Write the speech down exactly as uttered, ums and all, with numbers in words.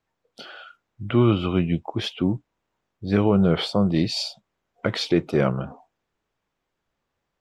douze rue du Coustou, zéro neuf, cent dix Ax-les-Thermes